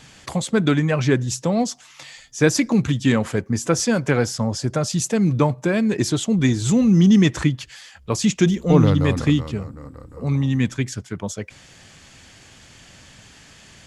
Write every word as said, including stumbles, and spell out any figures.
Transmettre de l'énergie à distance, c'est assez compliqué en fait, mais c'est assez intéressant. C'est un système d'antennes et ce sont des ondes millimétriques. Alors si je te dis ondes oh là millimétriques, là là là là là là. ondes millimétriques, ça te fait penser à...